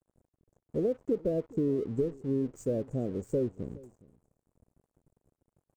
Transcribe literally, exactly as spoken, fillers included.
Well, let's get back to this week's uh, conversation.